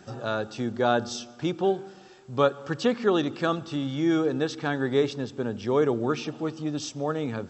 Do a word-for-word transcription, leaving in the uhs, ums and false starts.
uh, to God's people, but particularly to come to you in this congregation. It's been a joy to worship with you this morning. Have